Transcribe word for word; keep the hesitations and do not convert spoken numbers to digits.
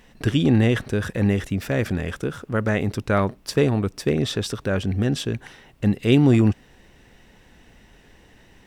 drieënnegentig en negentien vijfennegentig, waarbij in totaal tweehonderdtweeënzestigduizend mensen en één miljoen